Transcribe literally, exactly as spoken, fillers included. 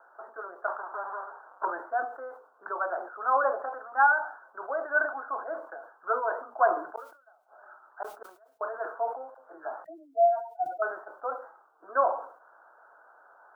Esto es lo que están pensando comerciantes y locatarios. Una obra que está terminada no puede tener recursos extras luego de cinco años. Y por otro lado, hay que poner el foco en la seguridad actual del sector y no